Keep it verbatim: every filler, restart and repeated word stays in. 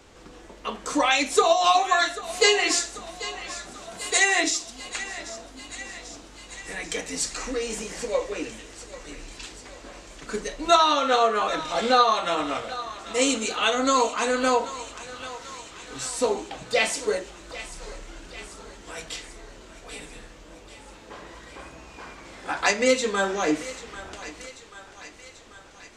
I'm crying. It's all over. It's finished. Finished. And I get this crazy thought. Wait a minute. Could that? No, no, no, no, no, no, no. Maybe. I don't know. I don't know. I'm so desperate. Like, wait a minute. I, I imagine my life.